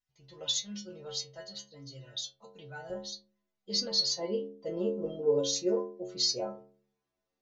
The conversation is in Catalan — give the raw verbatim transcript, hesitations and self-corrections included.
titulacions d'universitats estrangeres o privades és necessari tenir l'homologació oficial.